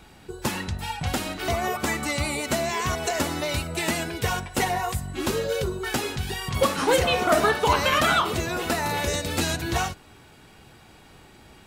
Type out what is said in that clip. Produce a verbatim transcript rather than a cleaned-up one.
Every day they're out there making DuckTales. What creepy pervert thought that up?